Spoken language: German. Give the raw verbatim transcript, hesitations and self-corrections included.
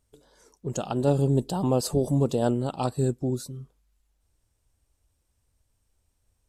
unter anderem mit damals hochmodernen Arkebusen.